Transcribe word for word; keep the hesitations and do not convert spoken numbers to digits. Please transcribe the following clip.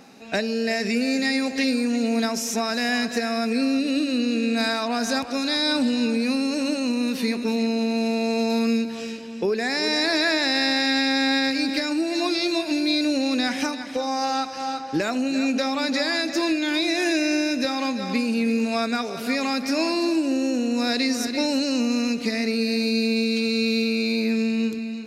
الذين يقيمون الصلاة ومما رزقناهم ينفقون أولئك هم المؤمنون حقا لهم درجات عند ربهم ومغفرة ورزق كريم.